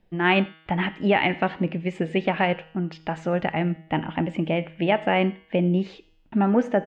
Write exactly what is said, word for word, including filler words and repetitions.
Nein, dann habt ihr einfach eine gewisse Sicherheit und das sollte einem dann auch ein bisschen Geld wert sein. Wenn nicht, man muss dazu